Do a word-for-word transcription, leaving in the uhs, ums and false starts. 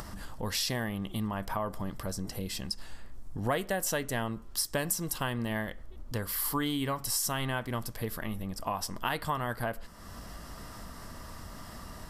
or sharing in my PowerPoint presentations. Write that site down, spend some time there. They're free, you don't have to sign up, you don't have to pay for anything. It's awesome. Icon Archive.